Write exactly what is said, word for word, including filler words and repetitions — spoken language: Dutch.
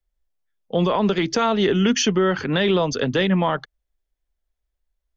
Onder andere Italië, Luxemburg, Nederland en Denemarken